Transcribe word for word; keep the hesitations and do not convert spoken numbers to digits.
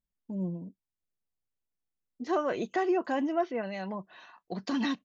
うん。そう、怒りを感じますよね。もう、大人っ